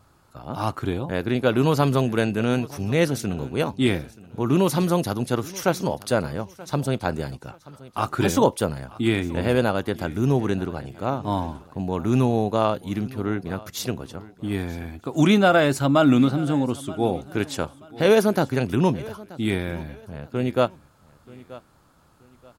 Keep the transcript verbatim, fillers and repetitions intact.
아, 그래요? 네, 그러니까 르노 삼성 브랜드는 국내에서 쓰는 거고요. 예. 뭐 르노 삼성 자동차로 수출할 수는 없잖아요. 삼성이 반대하니까. 아, 그래요? 할 수가 없잖아요. 예, 예. 네, 해외 나갈 때 다 르노 브랜드로 가니까 어. 그럼 뭐 르노가 이름표를 그냥 붙이는 거죠. 예. 그러니까 우리나라에서만 르노 삼성으로 쓰고 그렇죠. 해외에서는 다 그냥 르노입니다. 예. 네, 그러니까